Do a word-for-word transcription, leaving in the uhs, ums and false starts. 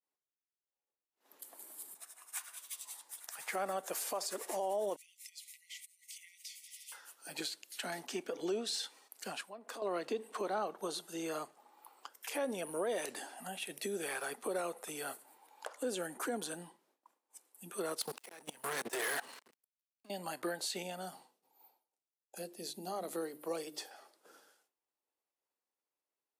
I try not to fuss at all about this brush. I can't. I just try and keep it loose. Gosh, one color I didn't put out was the uh, cadmium red, and I should do that. I put out the uh, alizarin crimson and put out some cadmium red there. And my burnt sienna. That is not a very bright